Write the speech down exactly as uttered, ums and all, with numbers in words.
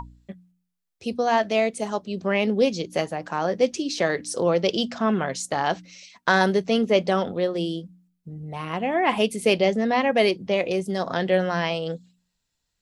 people out there to help you brand widgets, as I call it, the t-shirts or the e-commerce stuff, um, the things that don't really matter. I hate to say it doesn't matter, but it, there is no underlying